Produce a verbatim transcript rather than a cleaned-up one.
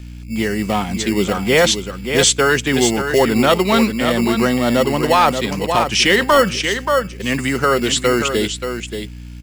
Gary Vines. He was our guest. This Thursday we'll record another one, and we bring another one to Wives In. We'll talk to Sherry Burgess and interview her this Thursday.